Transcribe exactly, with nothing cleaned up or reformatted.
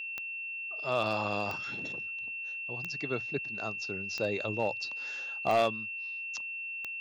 Uh, I want to give a flippant answer and say a lot. Um,